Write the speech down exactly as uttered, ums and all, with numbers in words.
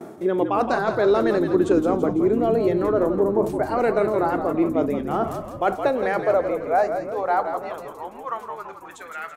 இன்னைக்கு நம்ம பார்த்த ஆப் எல்லாமே எனக்கு பிடிச்சது தான். பட் இருந்தாலும் என்னோட ரொம்ப ரொம்ப ஃபேவரட்டான ஒரு ஆப் அப்படின்னு பார்த்தீங்கன்னா பட்டன் மேப்பர் அப்படின்ற இந்த ஒரு ஆப் வந்து எனக்கு ரொம்ப ரொம்ப வந்து பிடிச்ச ஒரு ஆப்.